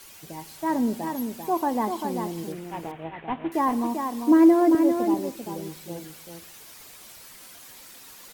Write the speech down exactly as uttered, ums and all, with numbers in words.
در می‌بست فوق در شونه می‌ریخت و در رفتت گرما ملالی که برای چیره می‌شد.